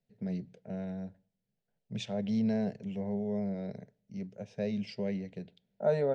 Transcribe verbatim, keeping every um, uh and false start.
ما يبقى مش عجينة، اللي هو يبقى سايل شوية كده. ايوه